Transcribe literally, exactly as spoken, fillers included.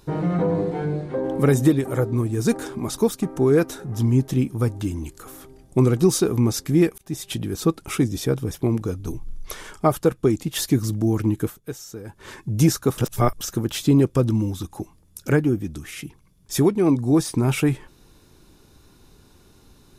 В разделе «Родной язык» московский поэт Дмитрий Воденников. Он родился в Москве в тысяча девятьсот шестьдесят восьмом году. Автор поэтических сборников, эссе, дисков авторского чтения под музыку, радиоведущий. Сегодня он гость нашей